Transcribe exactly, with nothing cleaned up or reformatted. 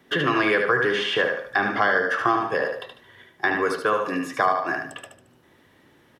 Originally a British ship, Empire Trumpet, and was built in Scotland.